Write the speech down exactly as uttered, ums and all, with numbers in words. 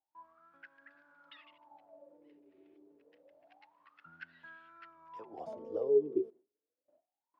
It wasn't long before